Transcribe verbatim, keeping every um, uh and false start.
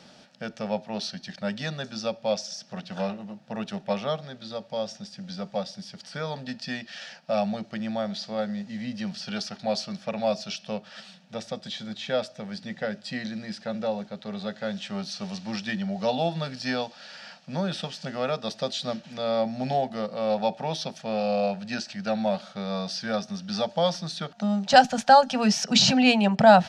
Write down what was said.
Это вопросы техногенной безопасности, противопожарной безопасности, безопасности в целом детей. Мы понимаем с вами и видим в средствах массовой информации, что достаточно часто возникают те или иные скандалы, которые заканчиваются возбуждением уголовных дел. Ну и, собственно говоря, достаточно много вопросов в детских домах связано с безопасностью. Часто сталкиваюсь с ущемлением прав